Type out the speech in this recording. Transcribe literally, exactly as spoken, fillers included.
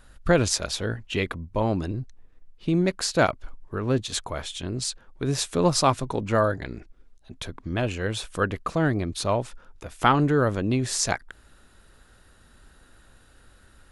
predecessor, Jacob Bowman, he mixed up religious questions with his philosophical jargon and took measures for declaring himself the founder of a new sect.